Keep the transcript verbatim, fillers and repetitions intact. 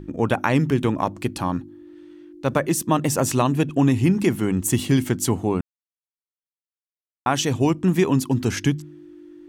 oder Einbildung abgetan. Dabei ist man es als Landwirt ohnehin gewöhnt, sich Hilfe zu holen. Holten wir uns Unterstützung